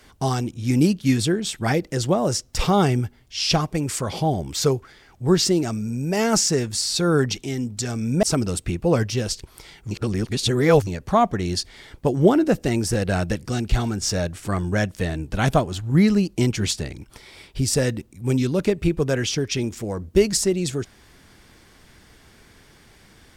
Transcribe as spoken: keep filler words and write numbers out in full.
on unique users, right? As well as time shopping for homes. So we're seeing a massive surge in demand. Some of those people are just looking at properties. But one of the things that uh, that Glenn Kelman said from Redfin that I thought was really interesting, he said, when you look at people that are searching for big cities versus